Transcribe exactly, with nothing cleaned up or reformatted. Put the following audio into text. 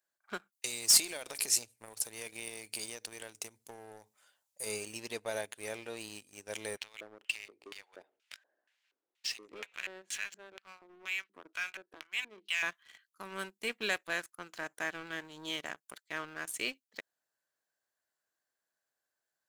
Eh, sí, la verdad es que sí. Me gustaría que, que ella tuviera el tiempo eh, libre para criarlo y, y darle todo el amor que, que ella pueda. Sí, pues eso es algo muy importante también y ya como un tip le puedes contratar una niñera porque aún así